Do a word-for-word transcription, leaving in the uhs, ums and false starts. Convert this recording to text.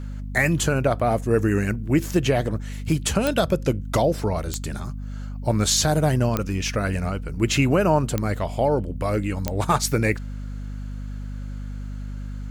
and turned up after every round with the jacket on. He turned up at the Golf Writers dinner on the Saturday night of the Australian Open, which he went on to make a horrible bogey on the last the next